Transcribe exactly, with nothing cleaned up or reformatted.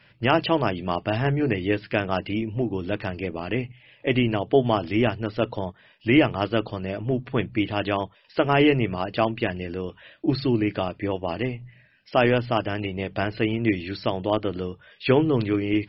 ညခြောက်နာရီမှာဗဟန်းမြို့နယ်ရဲစခန်းကဒီအမှုကိုလက်ခံခဲ့ပါတယ်။အဲ့ဒီနောက်ပုဒ်မ၄၂၇၊ ၄၅၇နဲ့အမှုဖွင့်ပေးထားကြောင်း၁၅ရက်နေ့မှာအကြောင်းပြန်တယ်လို့ဦးစိုးလေးကပြောပါတယ်။စာရွက်စာတမ်းတွေနဲ့ဘဏ်စာရင်းတွေယူဆောင်သွားတယ်လို့ရုံးလုံခြုံရေး